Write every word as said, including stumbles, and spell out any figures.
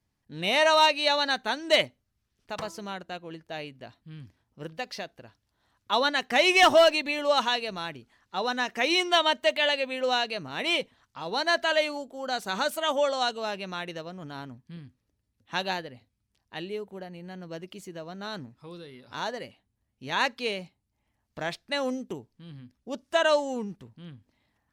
ನೇರವಾಗಿ ಅವನ ತಂದೆ ತಪಸ್ಸು ಮಾಡ್ತಾ ಕುಳಿತಾ ಇದ್ದ ವೃದ್ಧಕ್ಷತ್ರ. ಅವನ ಕೈಗೆ ಹೋಗಿ ಬೀಳುವ ಹಾಗೆ ಮಾಡಿ, ಅವನ ಕೈಯಿಂದ ಮತ್ತೆ ಕೆಳಗೆ ಬೀಳುವ ಹಾಗೆ ಮಾಡಿ, ಅವನ ತಲೆಯೂ ಕೂಡ ಸಹಸ್ರ ಹೋಳುವಾಗುವ ಹಾಗೆ ಮಾಡಿದವನು ನಾನು. ಹಾಗಾದರೆ ಅಲ್ಲಿಯೂ ಕೂಡ ನಿನ್ನನ್ನು ಬದುಕಿಸಿದವ ನಾನು. ಆದರೆ ಯಾಕೆ? ಪ್ರಶ್ನೆ ಉಂಟು, ಉತ್ತರವೂ ಉಂಟು.